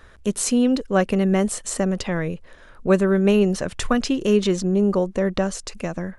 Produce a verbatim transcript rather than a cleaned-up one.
It seemed like an immense cemetery, where the remains of twenty ages mingled their dust together.